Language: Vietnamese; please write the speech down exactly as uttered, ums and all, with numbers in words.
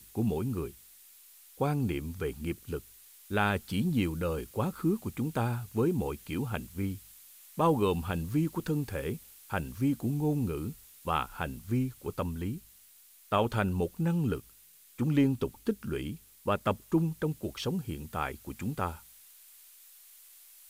của mỗi người. Quan niệm về nghiệp lực là chỉ nhiều đời quá khứ của chúng ta với mọi kiểu hành vi, bao gồm hành vi của thân thể, hành vi của ngôn ngữ và hành vi của tâm lý, tạo thành một năng lực. Chúng liên tục tích lũy và tập trung trong cuộc sống hiện tại của chúng ta.